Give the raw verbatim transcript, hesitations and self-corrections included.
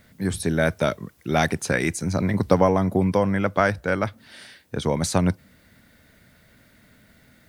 just silleen, että lääkitsee itsensä niin kuin tavallaan kuntoon niillä päihteillä. Ja Suomessa on nyt